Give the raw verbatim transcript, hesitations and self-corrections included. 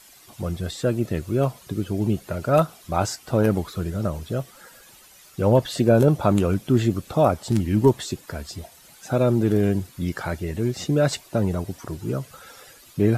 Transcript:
먼저 시작이 되고요. 그리고 조금 있다가 마스터의 목소리가 나오죠. 영업시간은 밤 열두 시부터 아침 일곱 시까지. 사람들은 이 가게를 심야식당이라고 부르고요. 매일